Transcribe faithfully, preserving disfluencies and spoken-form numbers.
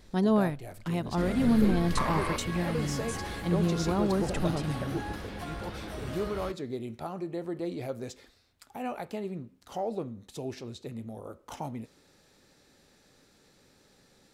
My lord, I have already one man to offer to your eminence, and he is well worth twenty men. Humanoids are getting pounded every day. You have this, I don't, I can't even call them socialist anymore or communist.